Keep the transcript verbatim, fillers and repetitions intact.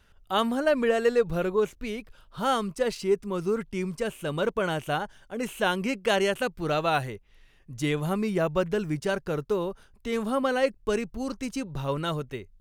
आम्हाला मिळालेले भरघोस पीक हा आमच्या शेतमजूर टीमच्या समर्पणाचा आणि सांघिक कार्याचा पुरावा आहे. जेव्हा मी याबद्दल विचार करतो तेव्हा मला एक परिपूर्तीची भावना होते.